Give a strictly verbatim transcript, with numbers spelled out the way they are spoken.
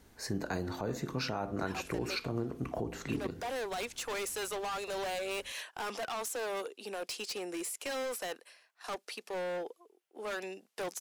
sind ein häufiger Schaden an Stoßstangen und Kotflügeln. You know, better life choices along the way, um, but also, you know, teaching these skills that help people learn, build